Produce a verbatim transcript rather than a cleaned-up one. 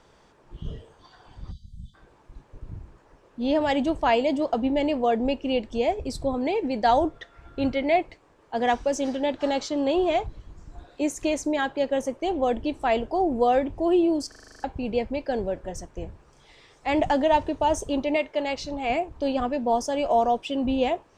ये हमारी जो फाइल है जो अभी मैंने वर्ड में क्रिएट किया है, इसको हमने विदाउट इंटरनेट, अगर आपके पास इंटरनेट कनेक्शन नहीं है, इस केस में आप क्या कर सकते हैं, वर्ड की फ़ाइल को वर्ड को ही यूज़ आप पीडीएफ में कन्वर्ट कर सकते हैं। एंड अगर आपके पास इंटरनेट कनेक्शन है तो यहाँ पे बहुत सारे और ऑप्शन भी है।